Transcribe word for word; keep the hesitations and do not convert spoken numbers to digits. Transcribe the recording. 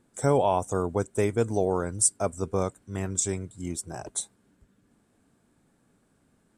Co-author with David Lorenz of the book Managing Usenet.